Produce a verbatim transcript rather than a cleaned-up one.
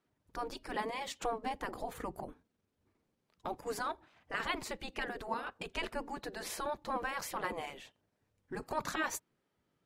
tandis que la neige tombait à gros flocons. En cousant, la reine se piqua le doigt et quelques gouttes de sang tombèrent sur la neige. Le contraste